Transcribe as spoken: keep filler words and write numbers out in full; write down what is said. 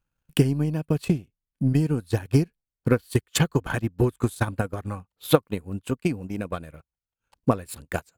केही महिनापछि मेरो जागिर र शिक्षाको भारी बोझको सामना गर्न सक्ने हुन्छु कि हुँदिन भनेर मलाई शङ्का छ।